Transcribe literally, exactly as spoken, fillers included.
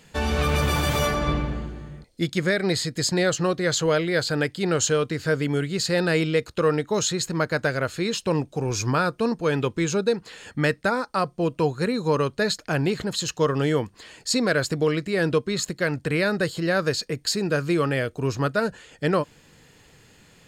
Η κυβέρνηση της Νέας Νότιας Ουαλίας ανακοίνωσε ότι θα δημιουργήσει ένα ηλεκτρονικό σύστημα καταγραφής των κρουσμάτων που εντοπίζονται μετά από το γρήγορο τεστ ανίχνευσης κορονοϊού. Σήμερα στην πολιτεία εντοπίστηκαν τριάντα χιλιάδες εξήντα δύο νέα κρούσματα, ενώ